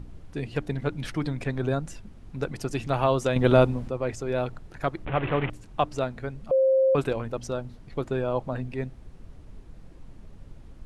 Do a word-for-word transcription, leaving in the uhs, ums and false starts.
ich habe den halt im Studium kennengelernt und hat mich zu sich nach Hause eingeladen und da war ich so, ja, habe ich, hab ich auch nicht absagen können. Aber ich wollte auch nicht absagen. Ich wollte ja auch mal hingehen.